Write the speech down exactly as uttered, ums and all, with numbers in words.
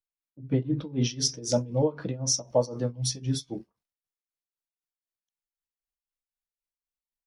O perito legista examinou a criança após a denúncia de estupro.